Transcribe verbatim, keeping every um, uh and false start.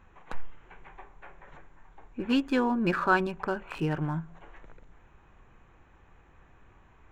видео механика ферма.